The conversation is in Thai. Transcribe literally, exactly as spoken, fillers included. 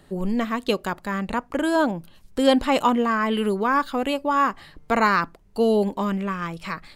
นะคะเกี่ยวกับการรับเรื่องเตือนภัยออนไลน์หรือว่าเขาเรียกว่าปราบโกงออนไลน์ค่ะ